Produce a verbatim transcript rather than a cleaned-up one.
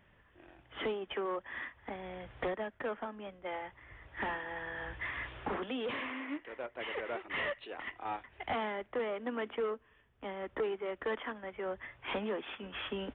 所以就呃得到各方面的呃鼓励，得到大家得到很多奖啊。呃，对，那么就呃对这歌唱呢就很有信心。